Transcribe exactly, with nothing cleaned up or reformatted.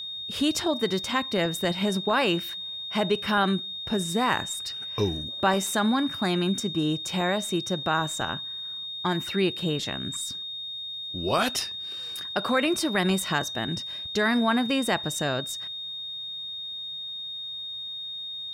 he told the detectives that his wife had become possessed oh. by someone claiming to be Teresita Basa on three occasions. What? According to Remy's husband, during one of these episodes,